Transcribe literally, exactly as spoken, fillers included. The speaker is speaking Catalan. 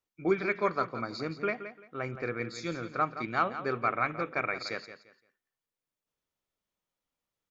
Vull recordar com a exemple la intervenció en el tram final del barranc del Carraixet.